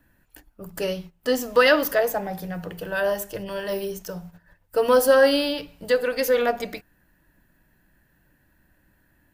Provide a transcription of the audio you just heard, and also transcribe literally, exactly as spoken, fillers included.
Ok, entonces voy a buscar esa máquina porque la verdad es que no la he visto. Como soy, yo creo que soy la típica